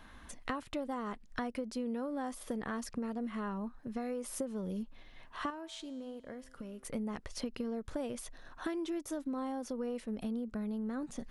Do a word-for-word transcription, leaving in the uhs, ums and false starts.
After that, I could do no less than ask Madame How, very civilly, how she made earthquakes in that particular place, hundreds of miles away from any burning mountain.